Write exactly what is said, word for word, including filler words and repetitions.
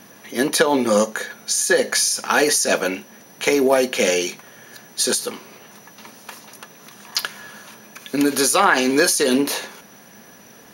Intel N U C six i seven K Y K system. In the design, this end